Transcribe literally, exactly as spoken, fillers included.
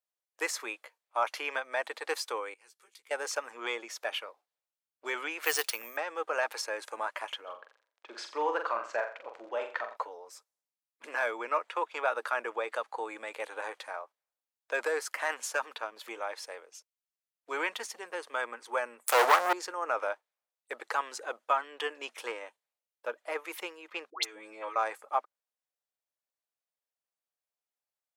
This week, our team at Meditative Story has put together something really special. We're revisiting memorable episodes from our catalogue to explore the concept of wake-up calls. No, we're not talking about the kind of wake-up call you may get at a hotel, though those can sometimes be lifesavers. We're interested in those moments when, for one reason or another, it becomes abundantly clear that everything you've been doing in your life up